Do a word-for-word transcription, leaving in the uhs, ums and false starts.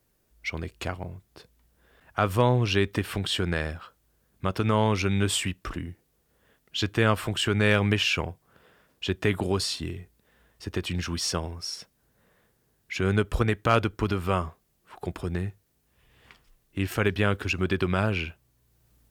J'en ai quarante. Avant, j'ai été fonctionnaire. Maintenant, je ne le suis plus. J'étais un fonctionnaire méchant. J'étais grossier. C'était une jouissance. Je ne prenais pas de pot de vin, vous comprenez? Il fallait bien que je me dédommage.